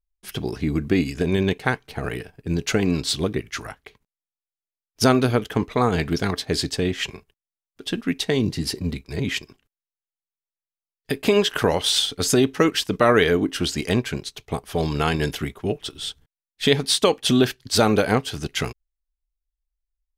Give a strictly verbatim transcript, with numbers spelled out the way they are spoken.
comfortable he would be than in a cat carrier in the train's luggage rack. Xander had complied without hesitation, but had retained his indignation. At King's Cross, as they approached the barrier which was the entrance to platform nine and three quarters, she had stopped to lift Xander out of the trunk.